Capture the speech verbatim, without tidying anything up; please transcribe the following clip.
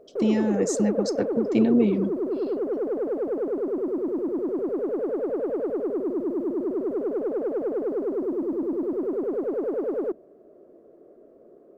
que tenha esse negócio da cortina mesmo.